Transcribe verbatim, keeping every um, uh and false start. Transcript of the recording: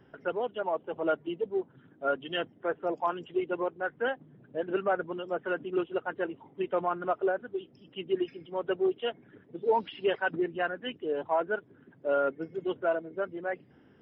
sabab jamoatga holat deydi. Bu jinoyat protsessual qonunchilikda bor narsa. Endi bilmadim buni masalan tinglovchilar qanchalik huquqiy tomon nima qiladi. Bu ikki yuz ellik ikkinchi modda bo'yicha biz o'n kishiga xat bergan edik. Hozir bizni do'stlarimizdan demak